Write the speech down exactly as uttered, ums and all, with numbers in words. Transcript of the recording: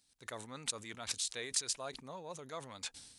The government of the United States is like no other government.